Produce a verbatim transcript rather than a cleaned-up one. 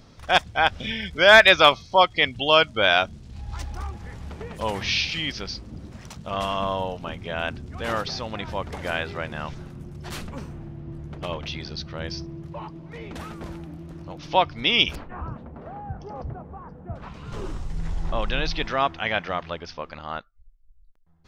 That is a fucking bloodbath. Oh, Jesus. Oh, my God. There are so many fucking guys right now. Oh, Jesus Christ. Oh, fuck me! Oh, did I just get dropped? I got dropped like it's fucking hot.